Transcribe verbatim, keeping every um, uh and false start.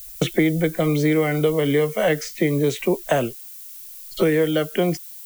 speed becomes zero and the value of x changes to L. So your left hand